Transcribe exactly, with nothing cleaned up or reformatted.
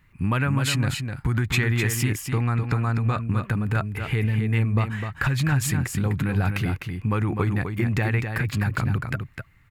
ꯃꯔꯝ ꯑꯁꯤꯅ ꯄꯨꯗꯨꯆꯦꯔꯤ ꯑꯁꯤ ꯇꯣꯉꯥꯟ ꯇꯣꯉꯥꯟꯕ ꯃꯇꯝꯗ ꯍꯦꯟꯅ ꯅꯦꯝꯕ ꯈꯖꯅꯥꯁꯤꯡ ꯂꯧꯗꯨꯅ ꯂꯥꯛꯂꯤ, ꯃꯔꯨꯑꯣꯏꯅ ꯏꯟꯗꯥꯏꯔꯦꯛ ꯈꯖꯅꯥ ꯀꯥꯡꯂꯨꯞꯇ꯫